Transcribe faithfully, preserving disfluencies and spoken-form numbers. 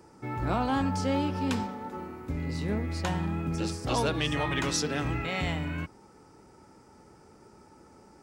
All I'm taking is your time. Does, does that mean you want me to go sit down? Yeah.